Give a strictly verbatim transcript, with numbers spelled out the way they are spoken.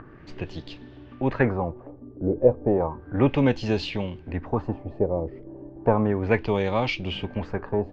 statique. Autre exemple, le R P A. L'automatisation des processus R H permet aux acteurs R H de se consacrer